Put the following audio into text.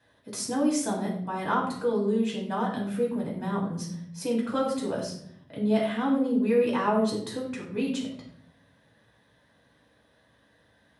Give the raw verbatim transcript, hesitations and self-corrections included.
Its snowy summit, by an optical illusion not unfrequent in mountains, seemed close to us, and yet how many weary hours it took to reach it!